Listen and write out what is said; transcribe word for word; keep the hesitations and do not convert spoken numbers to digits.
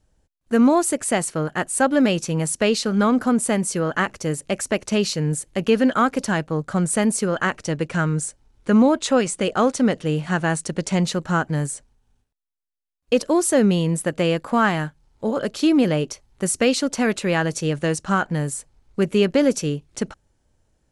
The more successful at sublimating a spatial non-consensual actor's expectations a given archetypal consensual actor becomes, the more choice they ultimately have as to potential partners. It also means that they acquire, or accumulate, the spatial territoriality of those partners, with the ability to